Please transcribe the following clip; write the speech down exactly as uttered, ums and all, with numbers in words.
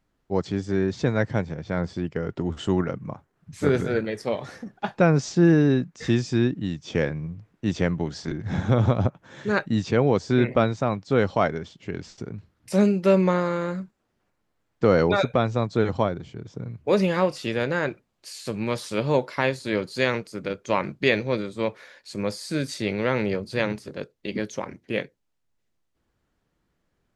我其实现在看起来像是一个读书人嘛，对不对？是是没错。但是其实以前以前不是，那以前我是嗯，班上最坏的学生，真的吗？对，我是那班上最坏的学生。我挺好奇的，那什么时候开始有这样子的转变，或者说什么事情让你有这样子的一个转变？